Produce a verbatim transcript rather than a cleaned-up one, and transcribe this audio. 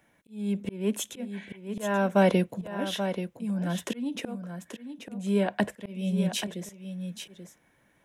И приветики, и приветики. Я Варя Кубаш, Я Варя Кубаш, и у нас тройничок, у нас тройничок, где откровение, где через, откровение через